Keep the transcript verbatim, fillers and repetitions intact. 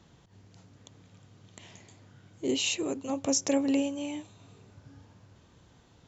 еще одно поздравление